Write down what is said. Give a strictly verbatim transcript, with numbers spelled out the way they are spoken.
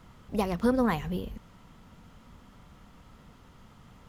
อยากอยากเพิ่มตรงไหนคะพี่